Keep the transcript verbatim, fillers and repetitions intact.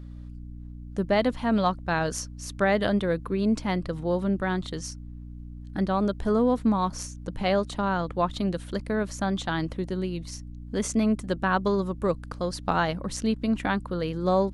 The bed of hemlock boughs spread under a green tent of woven branches, and on the pillow of moss the pale child watching the flicker of sunshine through the leaves, listening to the babble of a brook close by, or sleeping tranquilly, lulled